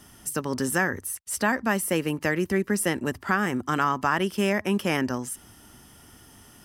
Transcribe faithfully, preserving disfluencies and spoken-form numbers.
desserts. Start by saving thirty-three percent with Prime on all body care and candles.